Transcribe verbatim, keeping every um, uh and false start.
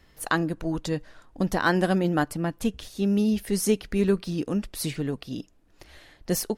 Angebote, unter anderem in Mathematik, Chemie, Physik, Biologie und Psychologie. Das